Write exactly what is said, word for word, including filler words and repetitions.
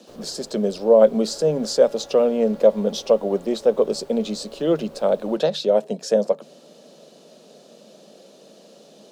the system is right, and we're seeing the South Australian government struggle with this. They've got this energy security target, which actually I think sounds like